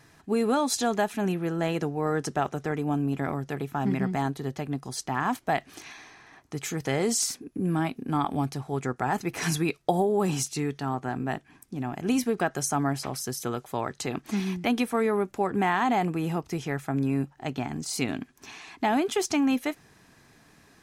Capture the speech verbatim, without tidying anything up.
We will still definitely relay the words about the thirty-one meter or thirty-five meter mm-hmm. band to the technical staff, but the truth is, you might not want to hold your breath because we always do tell them. But, you know, at least we've got the summer solstice to look forward to. Mm-hmm. Thank you for your report, Matt, and we hope to hear from you again soon. Now, interestingly,